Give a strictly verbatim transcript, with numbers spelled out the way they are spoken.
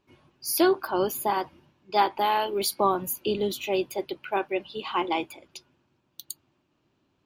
Sokal said that their response illustrated the problem he highlighted.